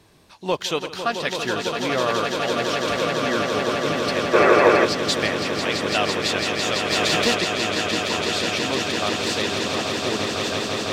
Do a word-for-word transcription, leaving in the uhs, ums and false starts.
Look, so the context here is that we are almost ten years over this expansion phase without a recession. So statistically, we're due for a recession. Most economists say that about forty percent.